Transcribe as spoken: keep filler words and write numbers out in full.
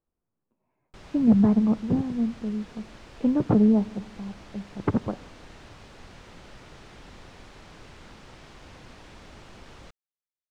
Sin embargo, nuevamente dijo que no podía aceptar esta propuesta.